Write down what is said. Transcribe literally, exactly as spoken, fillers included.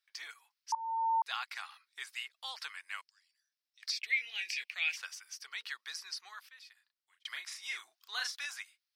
Do. dot com is the ultimate no-brainer. It streamlines your processes to make your business more efficient, which makes you less busy.